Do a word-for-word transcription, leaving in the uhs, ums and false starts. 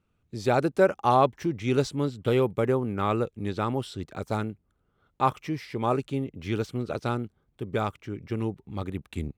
زِیٛادٕ تر آب چھُ جھیلس منٛز دۄیو بڑٮ۪و نالہٕ نظامَو سۭتۍ اژان، اکھ چھُ شمال کِنۍ جھیلس منٛز اژان تہٕ بیٛاکھ چھُ جنوب مغرب کِنۍ۔